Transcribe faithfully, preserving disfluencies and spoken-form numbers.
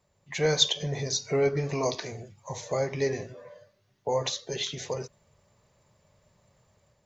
Dressed in his Arabian clothing of white linen, bought specially for his